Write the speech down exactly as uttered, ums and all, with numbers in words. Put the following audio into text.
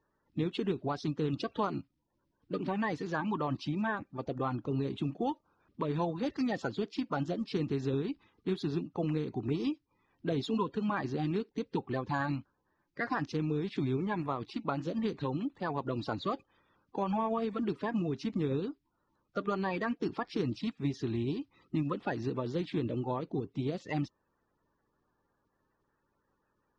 nếu chưa được Washington chấp thuận. Động thái này sẽ giáng một đòn chí mạng vào tập đoàn công nghệ Trung Quốc, bởi hầu hết các nhà sản xuất chip bán dẫn trên thế giới đều sử dụng công nghệ của Mỹ, đẩy xung đột thương mại giữa hai nước tiếp tục leo thang. Các hạn chế mới chủ yếu nhằm vào chip bán dẫn hệ thống theo hợp đồng sản xuất, còn Huawei vẫn được phép mua chip nhớ. Tập đoàn này đang tự phát triển chip vi xử lý, nhưng vẫn phải dựa vào dây chuyền đóng gói của T S M.